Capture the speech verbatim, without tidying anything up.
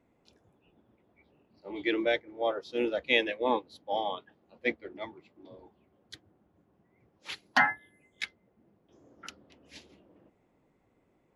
I'm going to get them back in the water as soon as I can. They want to spawn. I think their numbers are low.